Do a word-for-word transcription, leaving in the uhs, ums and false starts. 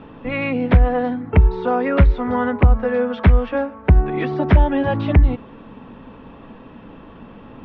Leaving. Saw you with someone and thought that it was closure, but you still tell me that you need